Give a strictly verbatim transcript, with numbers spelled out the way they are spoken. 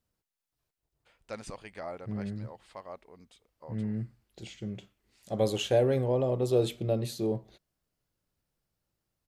Dann ist auch egal, dann reicht mir Mhm. auch Fahrrad und Auto. Mhm. Das stimmt. Aber so Sharing-Roller oder so, also ich bin da nicht so.